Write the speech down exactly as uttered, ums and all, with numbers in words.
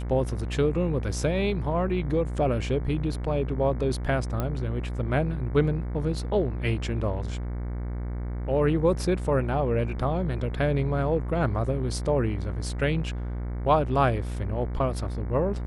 Both of the children with the same hearty good fellowship he displayed toward those pastimes in which the men and women of his own age indulged. Or he would sit for an hour at a time entertaining my old grandmother with stories of his strange, wild life in all parts of the world,